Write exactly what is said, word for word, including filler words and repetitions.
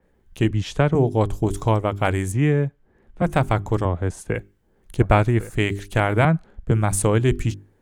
که بیشتر اوقات خودکار و غریزیه و تفکر آهسته که برای فکر کردن به مسائل پیش